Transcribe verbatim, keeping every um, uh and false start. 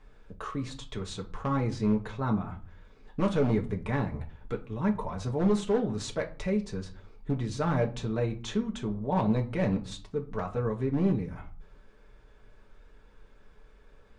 increased to a surprising clamour, not only of the gang, but likewise of almost all the spectators, who desired to lay two to one against the brother of Emilia.